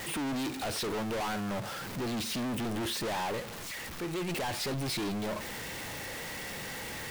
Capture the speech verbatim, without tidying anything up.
studi al secondo anno dell'istituto industriale per dedicarsi al disegno.